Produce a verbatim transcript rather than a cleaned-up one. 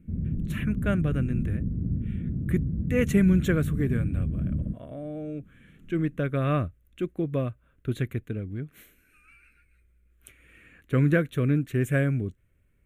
잠깐 받았는데 그때 제 문자가 소개되었나 봐요. 어, 좀 있다가 쪼꼬바 도착했더라고요. 정작 저는 제 사연 못